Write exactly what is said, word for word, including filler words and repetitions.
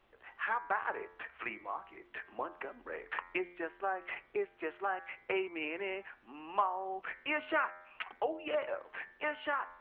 How about it? Flea market, Montgomery. It's just like, it's just like a mini mall. Earshot. Oh yeah, earshot.